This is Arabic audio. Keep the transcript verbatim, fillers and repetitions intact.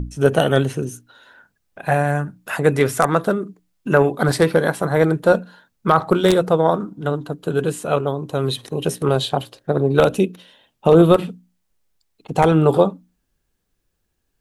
داتا اناليسز، آه الحاجات دي. بس عامة لو أنا شايف يعني أحسن حاجة إن أنت مع الكلية طبعا، لو أنت بتدرس أو لو أنت مش بتدرس مش عارف تفهمني دلوقتي. however تتعلم لغة